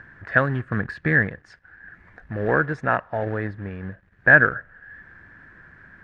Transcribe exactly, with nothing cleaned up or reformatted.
I'm telling you from experience, more does not always mean better.